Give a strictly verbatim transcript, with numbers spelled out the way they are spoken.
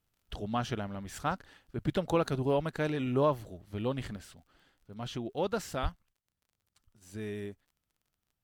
התרומה שלהם למשחק, ופתאום כל הכדורי עומק האלה לא עברו ולא נכנסו. ומה שהוא עוד עשה, זה